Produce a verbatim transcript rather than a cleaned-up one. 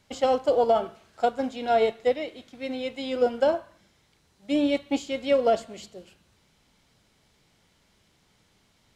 altmış altı olan kadın cinayetleri iki bin yedi yılında bin yetmiş yediye ulaşmıştır.